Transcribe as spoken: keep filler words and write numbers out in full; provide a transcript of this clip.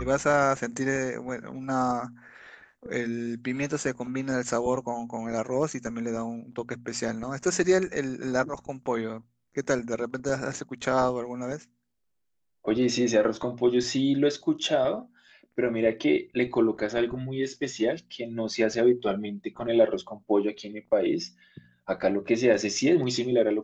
Y vas a sentir eh, bueno, una... El pimiento se combina el sabor con, con el arroz y también le da un toque especial, ¿no? Esto sería el, el- el arroz con pollo. ¿Qué tal? ¿De repente has has escuchado alguna vez? Oye, sí, ese arroz con pollo sí lo he escuchado, pero mira que le colocas algo muy especial que no se hace habitualmente con el arroz con pollo aquí en mi país. Acá lo que se hace sí es muy similar a lo